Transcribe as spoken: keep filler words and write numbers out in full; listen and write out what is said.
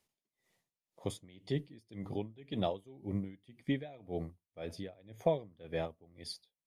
Kosmetik ist im Grunde genauso unnötig wie Werbung, weil sie ja eine Form der Werbung ist.